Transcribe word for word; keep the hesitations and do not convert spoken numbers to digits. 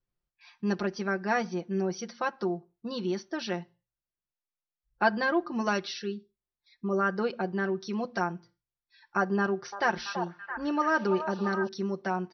На противогазе носит фату, невеста же. Однорук-младший, молодой однорукий мутант. Однорук-старший, немолодой однорукий мутант.